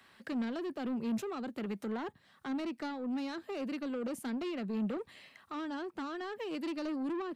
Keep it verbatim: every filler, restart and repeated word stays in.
நல்லது தரும் என்றும் அவர் தெரிவித்துள்ளார். அமெரிக்கா உண்மையாக எதிரிகளோடு சண்டையிட வேண்டும், ஆனால் தானாக எதிரிகளை உருவாக்கி